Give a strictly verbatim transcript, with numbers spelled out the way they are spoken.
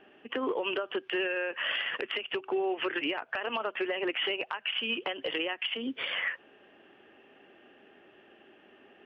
Omdat het, uh, het zegt ook over ja, karma, dat wil eigenlijk zeggen actie en reactie.